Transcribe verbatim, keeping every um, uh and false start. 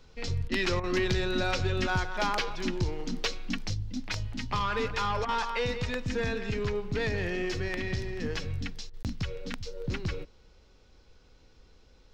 He don't really love you like I do. Honey, how I hate to tell you, baby.